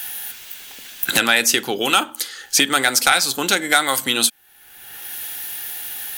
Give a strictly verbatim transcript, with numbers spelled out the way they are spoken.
Dann war jetzt hier Corona. Sieht man ganz klar, es ist runtergegangen auf minus